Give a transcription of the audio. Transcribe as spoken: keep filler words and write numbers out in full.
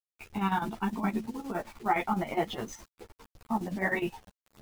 and I'm going to glue it right on the edges, on the very